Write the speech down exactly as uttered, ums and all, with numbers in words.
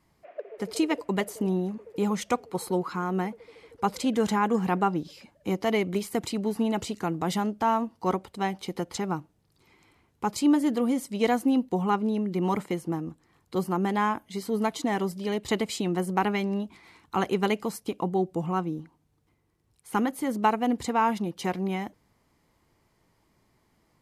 Tetřívek obecný, jehož tok posloucháme, patří do řádu hrabavých. Je tedy blízce příbuzný například bažanta, koroptve či tetřeva. Patří mezi druhy s výrazným pohlavním dimorfismem. To znamená, že jsou značné rozdíly především ve zbarvení, ale i velikosti obou pohlaví. Samec je zbarven převážně černě,